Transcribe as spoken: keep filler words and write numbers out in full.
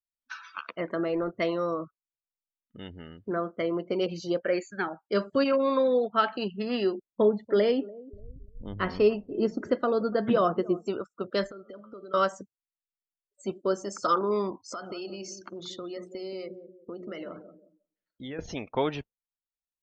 Eu também não tenho, Uhum. não tenho muita energia pra isso, não. Eu fui um no Rock in Rio, Coldplay, Uhum. achei isso que você falou do da Bjork, assim, se- eu fico pensando o tempo todo, nossa, se fosse só num, só deles, o show ia ser muito melhor. E assim, Coldplay